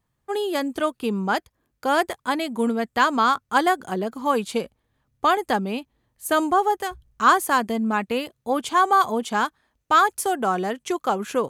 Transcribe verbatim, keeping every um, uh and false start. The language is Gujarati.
સુકવણી યંત્રો કિંમત, કદ અને ગુણવત્તામાં અલગ અલગ હોય છે, પણ તમે સંભવતઃ આ સાધન માટે ઓછામાં ઓછા પાંચસો ડોલર ચૂકવશો.